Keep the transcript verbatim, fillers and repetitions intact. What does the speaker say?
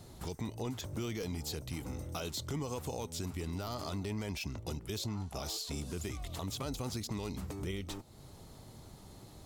Gruppen und Bürgerinitiativen. Als Kümmerer vor Ort sind wir nah an den Menschen und wissen, was sie bewegt. Am zweiundzwanzigsten neunten wählt